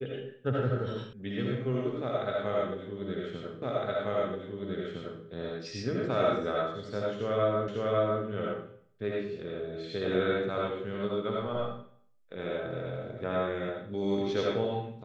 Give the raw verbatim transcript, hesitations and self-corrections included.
Bilim kurgu ta yapar, bilim kurgu demişim. Ta yapar, bilim kurgu demişim. Eee, çizim tarzı yani. Şimdi sen şu an şu an bilmiyorum. Pek eee, şeylere hitap etmiyor olabilir ama eee, yani bu Japon